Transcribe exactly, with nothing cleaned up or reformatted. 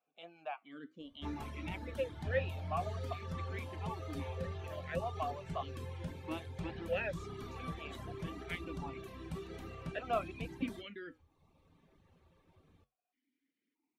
in that article online, and everything's great. Mala Song is a great developer now. You know, I love Mala Song, but but the last two games have been kind of like, I don't know. It makes me wonder.